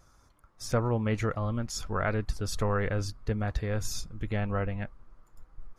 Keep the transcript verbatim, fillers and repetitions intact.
Several major elements were added to the story as DeMatteis began writing it.